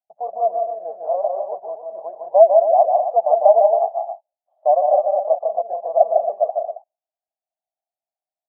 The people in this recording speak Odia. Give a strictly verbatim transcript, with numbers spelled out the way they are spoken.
ପୂର୍ଣ୍ଣ ନୀତି ନିର୍ଦ୍ଧାରଣ ଯୋଗୁଁ ସୃଷ୍ଟି ହୋଇଥିବା ଏହି ଆର୍ଥିକ ମାନ୍ଦାବସ୍ଥା ସରକାରଙ୍କ ପ୍ରତି ମୋତେ କ୍ରୋଧାନ୍ୱିତ କଲା।